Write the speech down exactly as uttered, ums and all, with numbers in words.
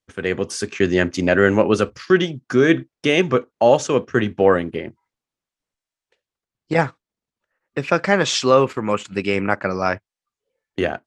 able to secure the empty netter in what was a pretty good game, but also a pretty boring game. Yeah. It felt kind of slow for most of the game, not going to lie. Yeah.